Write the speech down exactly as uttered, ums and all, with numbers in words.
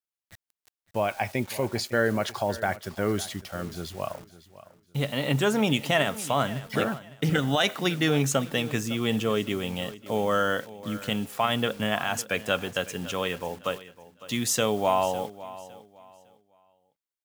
But I think focus very much calls back to those two terms as well. Yeah, and it doesn't mean you can't have fun. Sure. Like, you're likely doing something because you enjoy doing it, or you can find an aspect of it that's enjoyable, but do so while